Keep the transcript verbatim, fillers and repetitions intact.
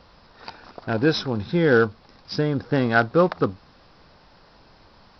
Now this one here, same thing. I built the